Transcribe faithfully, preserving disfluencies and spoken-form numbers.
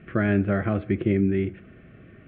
friends. Our house became the